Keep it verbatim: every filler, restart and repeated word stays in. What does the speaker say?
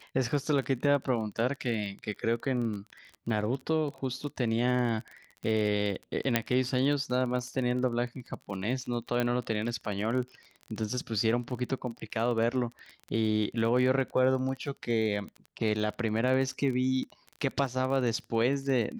Es justo lo que te iba a preguntar, que, que creo que en Naruto justo tenía, eh, en aquellos años nada más tenía el doblaje en japonés, no, todavía no lo tenía en español, entonces pues sí era un poquito complicado verlo. Y luego yo recuerdo mucho que, que la primera vez que vi qué pasaba después de,